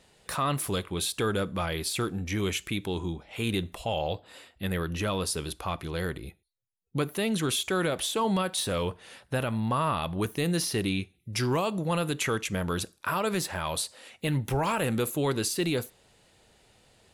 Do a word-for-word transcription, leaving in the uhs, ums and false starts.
Conflict was stirred up by certain Jewish people who hated Paul, and they were jealous of his popularity. But things were stirred up so much so that a mob within the city drug one of the church members out of his house and brought him before the city of